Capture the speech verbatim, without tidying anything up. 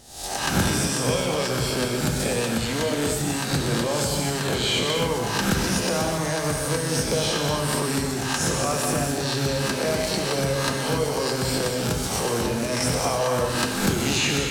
And you are listening to the Lost Miracle Show. This time we have a very special one for you. Sebastian Leger, back to back, for the next hour to issue